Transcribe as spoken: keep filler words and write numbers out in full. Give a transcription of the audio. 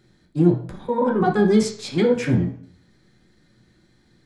You poor motherless children.